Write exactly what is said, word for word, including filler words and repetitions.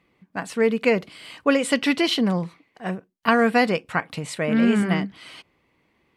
That's really good. Well, it's a traditional uh, Ayurvedic practice, really, mm. isn't it?